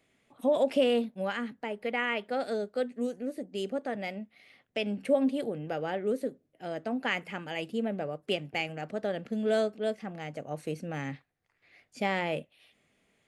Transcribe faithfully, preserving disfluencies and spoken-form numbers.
เพราะโอเคหัวอะไปก็ได้ก็เออก็รู้รู้สึกดีเพราะตอนนั้นเป็นช่วงที่อุ่นแบบว่ารู้สึกเออต้องการทำอะไรที่มันแบบว่าเปลี่ยนแปลงแล้วเพราะตอนนั้นเพิ่งเลิกเลิกทำงานจากออฟฟิศมาใช่